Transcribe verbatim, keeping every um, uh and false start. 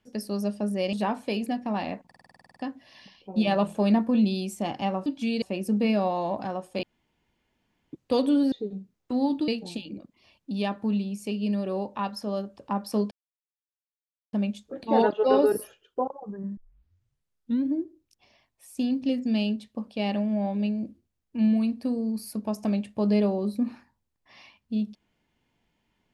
pessoas a fazerem, já fez naquela época. E ela foi na polícia, ela foi, fez o B O, ela fez todos, Sim. tudo direitinho. E a polícia ignorou absolut, absolutamente Porque era jogador de todos. futebol, né? Uhum. Simplesmente porque era um homem muito supostamente poderoso e